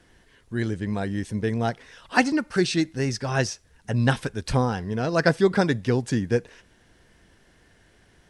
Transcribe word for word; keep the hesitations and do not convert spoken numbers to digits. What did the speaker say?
reliving my youth and being like, I didn't appreciate these guys enough at the time, you know? Like, I feel kind of guilty that